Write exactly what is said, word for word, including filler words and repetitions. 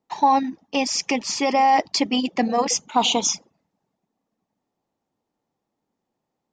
Corn is considered to be the most precious.